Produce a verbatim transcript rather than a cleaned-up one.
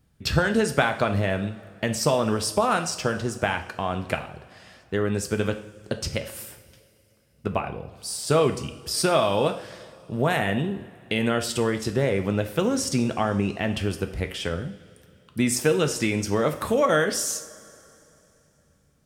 turned his back on him, and Saul, in response, turned his back on God. They were in this bit of a, a tiff. The Bible, so deep. So, when, in our story today, when the Philistine army enters the picture, these Philistines were, of course,